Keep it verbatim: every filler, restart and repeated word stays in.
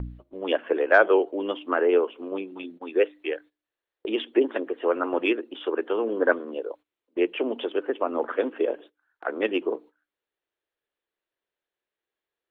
muy acelerado, unos mareos muy, muy, muy bestias. Ellos piensan que se van a morir y sobre todo un gran miedo. De hecho, muchas veces van a urgencias al médico